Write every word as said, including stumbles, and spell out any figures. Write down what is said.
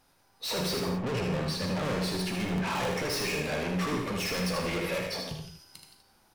Subsequent measurements and analysis to even higher precision have improved constraints on the effect.